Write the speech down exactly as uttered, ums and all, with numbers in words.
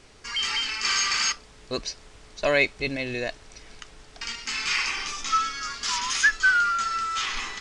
Oops. Sorry, didn't mean to do that.